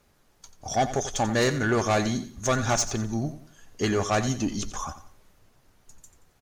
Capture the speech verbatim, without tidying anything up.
Remportant même le rallye Van Haspengouw et le rallye de Ypres.